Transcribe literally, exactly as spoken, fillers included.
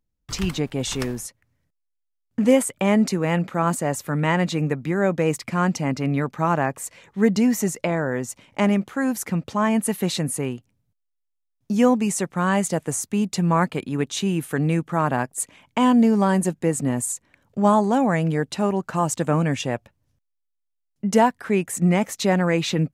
strategic issues. This end-to-end process for managing the bureau-based content in your products reduces errors and improves compliance efficiency. You'll be surprised at the speed to market you achieve for new products and new lines of business, while lowering your total cost of ownership. Duck Creek's next-generation